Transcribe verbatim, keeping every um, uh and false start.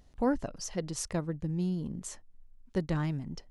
Porthos had discovered the means, the diamond.